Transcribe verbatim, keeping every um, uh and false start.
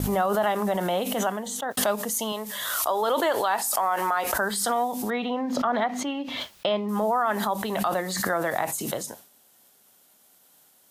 know that I'm going to make is I'm going to start focusing a little bit less on my personal readings on Etsy and more on helping others grow their Etsy business.